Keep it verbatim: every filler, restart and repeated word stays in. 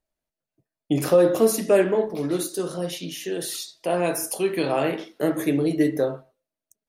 Il travaille principalement pour l'Österreichische Staatsdruckerei, imprimerie d'État.